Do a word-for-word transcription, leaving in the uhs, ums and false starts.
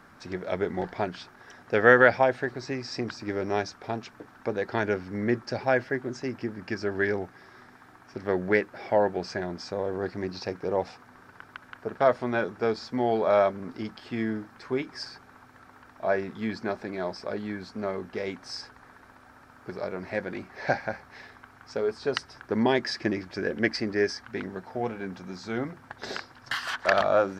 to give a bit more punch. They're very, very high frequency, seems to give a nice punch, but they're kind of mid to high frequency, give, gives a real sort of a wet, horrible sound, so I recommend you take that off. But apart from that, those small um, E Q tweaks, I use nothing else. I use no gates, because I don't have any. So it's just the mics connected to that mixing desk being recorded into the Zoom. Uh,